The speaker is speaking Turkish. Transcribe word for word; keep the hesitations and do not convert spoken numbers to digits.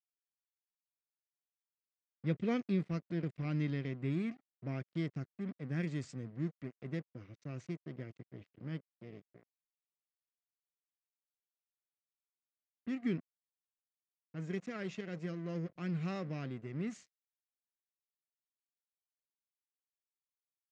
Yapılan infakları fanilere değil, bakiye takdim edercesine büyük bir edep ve hassasiyetle gerçekleştirmek gerekiyor. Bir gün Hazreti Ayşe radıyallahu anha validemiz